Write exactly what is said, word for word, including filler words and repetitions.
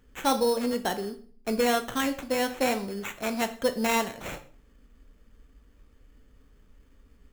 trouble anybody, and they are kind to their families and have good manners.